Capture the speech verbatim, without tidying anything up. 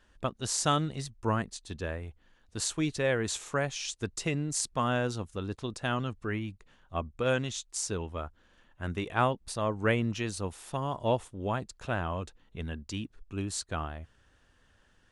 But the sun is bright today, the sweet air is fresh, the tin spires of the little town of Brieg are burnished silver, and the Alps are ranges of far-off white cloud in a deep blue sky.